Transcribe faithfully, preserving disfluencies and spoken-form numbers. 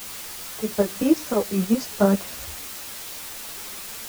Ты пописал, иди спать.